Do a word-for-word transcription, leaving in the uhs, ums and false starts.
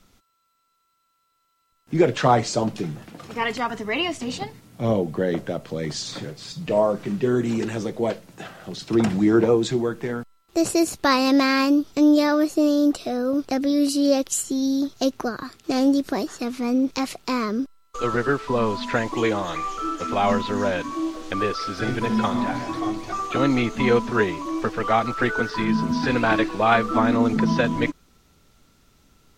You got to try something. I got a job at the radio station. Oh, great, that place. It's dark and dirty and has, like, what, those three weirdos who work there? This is Spider-Man, and you're listening to W G X C Ikwa, ninety point seven F M. The river flows tranquilly on, the flowers are red, and this is Infinite Contact. Join me, Theo three, for Forgotten Frequencies and cinematic live vinyl and cassette mix.